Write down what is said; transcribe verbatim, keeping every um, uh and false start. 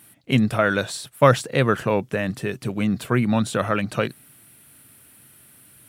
in Thurles. First ever club then to, to win three Munster hurling titles.